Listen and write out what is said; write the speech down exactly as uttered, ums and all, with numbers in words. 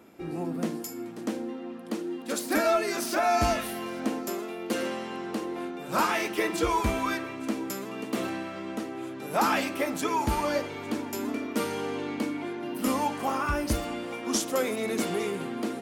moving. Just tell yourself I can do it, I can do it. Through Christ who strengthens me.